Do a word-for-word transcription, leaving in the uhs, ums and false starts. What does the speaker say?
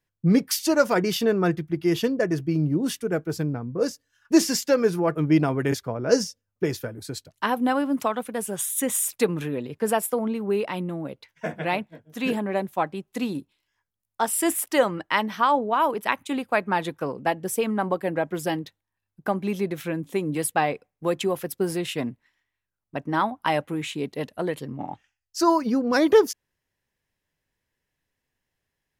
mixture of addition and multiplication that is being used to represent numbers. This system is what we nowadays call as place value system. I have never even thought of it as a system, really, because that's the only way I know it, right? three hundred forty-three. A system, and how, wow, it's actually quite magical that the same number can represent a completely different thing just by virtue of its position. But now I appreciate it a little more. So you might have